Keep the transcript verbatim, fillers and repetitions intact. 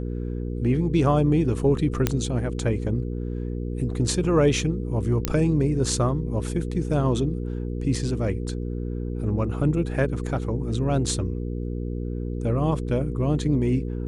leaving behind me the forty prisoners I have taken, in consideration of your paying me the sum of fifty thousand pieces of eight, and one hundred head of cattle as ransom, thereafter granting me